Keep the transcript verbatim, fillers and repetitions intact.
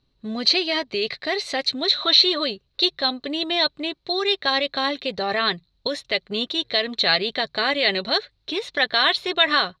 मुझे यह देखकर सचमुच खुशी हुई कि कंपनी में अपने पूरे कार्यकाल के दौरान उस तकनीकी कर्मचारी का कार्य अनुभव किस प्रकार से बढ़ा।